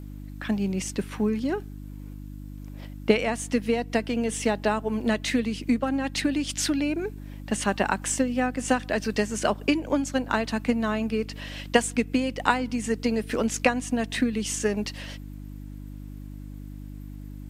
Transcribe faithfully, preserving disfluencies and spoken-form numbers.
Kann die nächste Folie? Der erste Wert, da ging es ja darum, natürlich übernatürlich zu leben. Das hatte Axel ja gesagt, also dass es auch in unseren Alltag hineingeht, das Gebet, all diese Dinge für uns ganz natürlich sind.